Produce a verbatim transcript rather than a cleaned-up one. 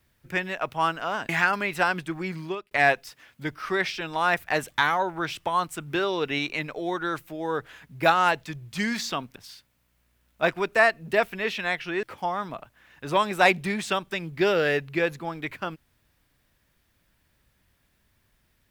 dependent upon us. How many times do we look at the Christian life as our responsibility in order for God to do something? Like what that definition actually is, karma. As long as I do something good, good's going to come.